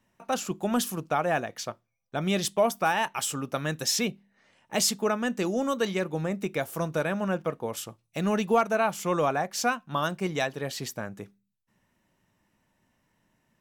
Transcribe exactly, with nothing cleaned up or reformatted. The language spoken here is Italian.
su come sfruttare Alexa. La mia risposta è assolutamente sì. È sicuramente uno degli argomenti che affronteremo nel percorso e non riguarderà solo Alexa, ma anche gli altri assistenti.